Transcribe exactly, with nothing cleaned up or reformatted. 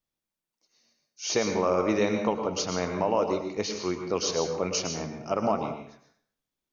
Sembla evident que el pensament melòdic és fruit del seu pensament harmònic.